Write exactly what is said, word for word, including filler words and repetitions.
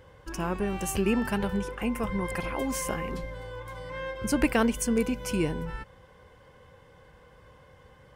habe. Und das Leben kann doch nicht einfach nur grau sein. Und so begann ich zu meditieren.